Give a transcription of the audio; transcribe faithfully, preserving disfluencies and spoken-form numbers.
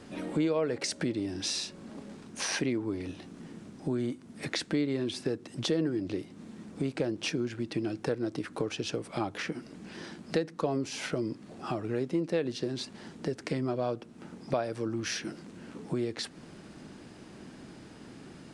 We all experience free will. We experience that genuinely we can choose between alternative courses of action. That comes from our great intelligence that came about by evolution. We